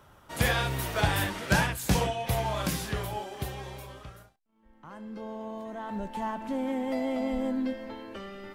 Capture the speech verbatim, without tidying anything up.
That's for sure. On board, I'm the captain.